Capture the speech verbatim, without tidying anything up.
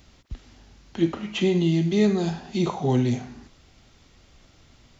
приключения бена и холли